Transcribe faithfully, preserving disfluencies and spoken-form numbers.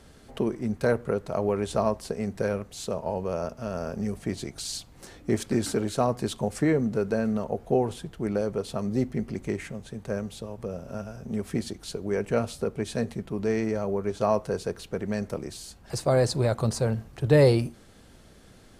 to interpret our results in terms of uh, uh, new physics. If this result is confirmed, then of course it will have uh, some deep implications in terms of uh, uh, new physics. We are just uh, presenting today our result as experimentalists. As far as we are concerned today,